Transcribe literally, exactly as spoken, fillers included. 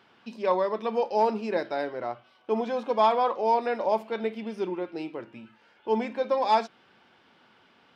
किया हुआ है, मतलब वो ऑन ही रहता है मेरा, तो मुझे उसको बार बार ऑन एंड ऑफ करने की भी ज़रूरत नहीं पड़ती। तो उम्मीद करता हूँ आज